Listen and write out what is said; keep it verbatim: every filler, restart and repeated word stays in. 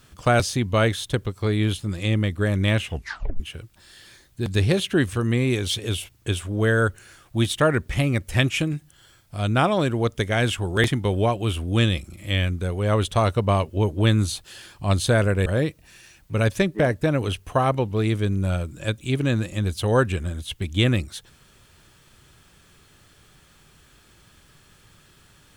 Class C bikes typically used in the A M A Grand National Championship. The, the history for me is is is where we started paying attention, uh, not only to what the guys were racing, but what was winning. And uh, we always talk about what wins on Saturday, right? But I think back then it was probably even uh, at, even in, in its origin and its beginnings.